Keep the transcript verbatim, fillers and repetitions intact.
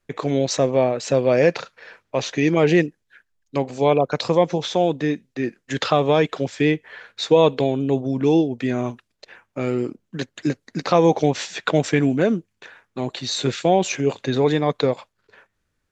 et comment ça va, ça va être. Parce que imagine, donc voilà, quatre-vingts pour cent des, des- du travail qu'on fait, soit dans nos boulots ou bien euh, les, les- les travaux qu'on f- qu'on fait nous-mêmes, donc ils se font sur des ordinateurs.